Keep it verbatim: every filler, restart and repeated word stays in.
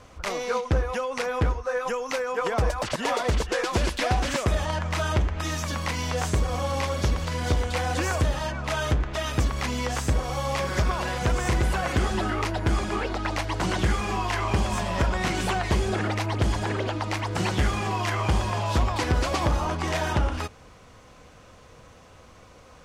Yo, Lil, yo, Lil, yo, Lil, yo, Lil, yo, Lil, yeah, let's go. Step like this to be a soldier. You gotta yeah. step like that to be a soldier. Come on, let me say you. You. Let me say you. You. Come on, come on.